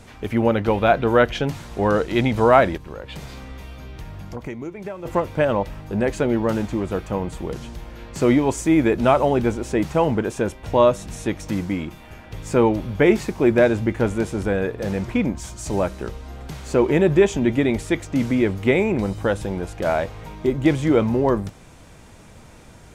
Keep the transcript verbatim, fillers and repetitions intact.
if you want to go that direction or any variety of directions. Okay, moving down the front panel, the next thing we run into is our tone switch. So you will see that not only does it say tone, but it says plus six D B. So basically that is because this is a, an impedance selector. So in addition to getting six D B of gain when pressing this guy, it gives you a more